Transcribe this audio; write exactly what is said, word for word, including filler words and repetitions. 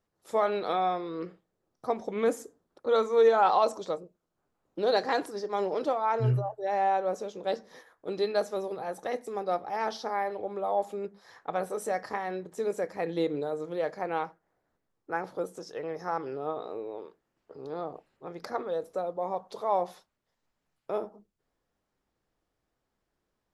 von ähm, Kompromiss oder so, ja, ausgeschlossen. Ne, da kannst du dich immer nur unterordnen und Ja. sagen, ja, ja, ja, du hast ja schon recht. Und denen das versuchen, alles recht zu machen, da auf Eierschalen rumlaufen. Aber das ist ja kein, Beziehung ist ja kein Leben, ne? Also will ja keiner langfristig irgendwie haben, ne? Also, ja. Aber wie kamen wir jetzt da überhaupt drauf? Äh,